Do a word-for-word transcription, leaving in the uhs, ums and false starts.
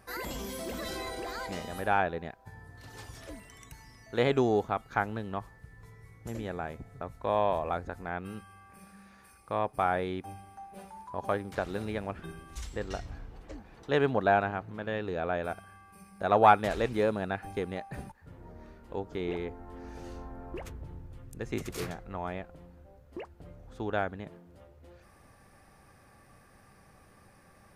เนี่ยยังไม่ได้เลยเนี่ยเล่นให้ดูครับครั้งหนึ่งเนาะไม่มีอะไรแล้วก็หลังจากนั้นก็ไปขอคอยจัดเรื่องนี้ยังวะเล่นละเล่นไปหมดแล้วนะครับไม่ได้เหลืออะไรละแต่ละวันเนี่ยเล่นเยอะเหมือนกันนะเกมเนี้ยโอเคได้สี่สิบเองอะน้อยอะสู้ได้ไหมเนี่ย